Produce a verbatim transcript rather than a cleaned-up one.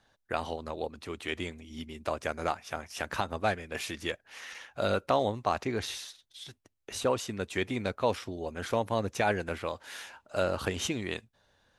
然后呢，我们就决定移民到加拿大，想想看看外面的世界。呃，当我们把这个消息呢决定呢告诉我们双方的家人的时候，呃，很幸运，